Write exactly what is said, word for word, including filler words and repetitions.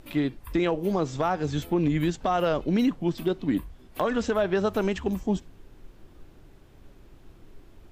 que tem algumas vagas disponíveis para um mini curso gratuito, onde você vai ver exatamente como funciona